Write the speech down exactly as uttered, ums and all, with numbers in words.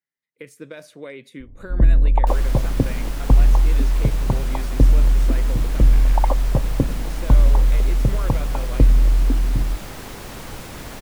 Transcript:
it's the best way to permanently get rid of something unless it is capable of using Slip the Cycle to come back. So it's more about the like